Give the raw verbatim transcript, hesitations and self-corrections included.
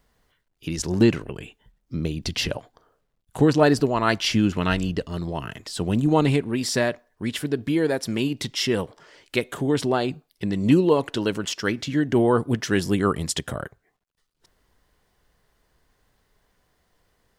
It is literally made to chill. Coors Light is the one I choose when I need to unwind. So when you want to hit reset, reach for the beer that's made to chill. Get Coors Light in the new look delivered straight to your door with Drizzly or Instacart.